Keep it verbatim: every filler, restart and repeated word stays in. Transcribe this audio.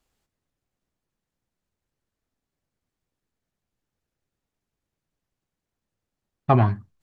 طبعا.